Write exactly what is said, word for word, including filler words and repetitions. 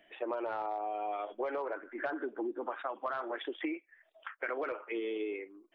Semana, bueno, gratificante, un poquito pasado por agua, eso sí, pero bueno, eh,